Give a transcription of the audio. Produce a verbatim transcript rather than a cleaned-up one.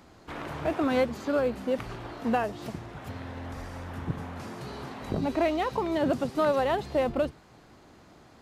Поэтому я решила идти дальше. На крайняк у меня запасной вариант, что я просто